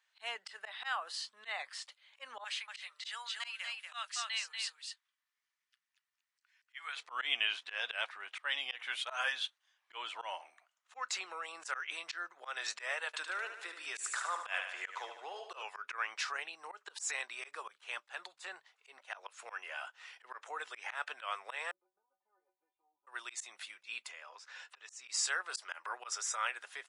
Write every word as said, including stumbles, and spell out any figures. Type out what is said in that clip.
Head to the House next. In Washington, Jill Nato, Fox News. U S Marine is dead after a training exercise goes wrong. Fourteen Marines are injured. One is dead after their amphibious combat vehicle rolled over during training north of San Diego at Camp Pendleton in California. It reportedly happened on land, releasing few details. The deceased service member was assigned to the fifth